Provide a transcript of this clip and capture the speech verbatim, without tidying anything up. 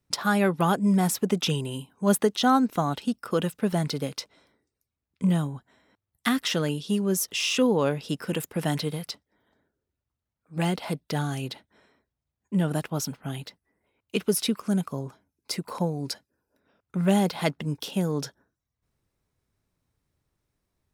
entire rotten mess with the genie was that John thought he could have prevented it. No, actually, he was sure he could have prevented it. Red had died. No, that wasn't right. It was too clinical, too cold. Red had been killed.